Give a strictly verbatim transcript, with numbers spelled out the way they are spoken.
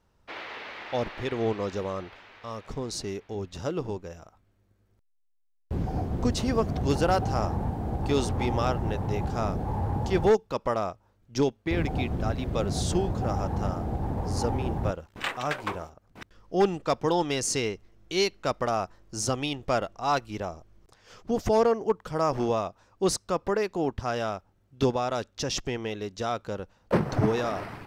और फिर वो नौजवान आंखों से ओझल हो गया। कुछ ही वक्त गुजरा था कि उस बीमार ने देखा कि वो कपड़ा जो पेड़ की डाली पर सूख रहा था जमीन पर आ गिरा। उन कपड़ों में से एक कपड़ा जमीन पर आ गिरा। वो फौरन उठ खड़ा हुआ, उस कपड़े को उठाया, दोबारा चश्मे में ले जाकर धोया